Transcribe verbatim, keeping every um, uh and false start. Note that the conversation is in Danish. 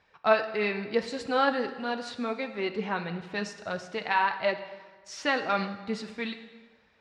Og øh, jeg synes, noget af, det, noget af det smukke ved det her manifest også, det er, at selvom det selvfølgelig